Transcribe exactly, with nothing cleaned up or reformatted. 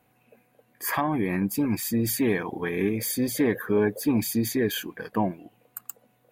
沧源近溪蟹为溪蟹科近溪蟹属的动物。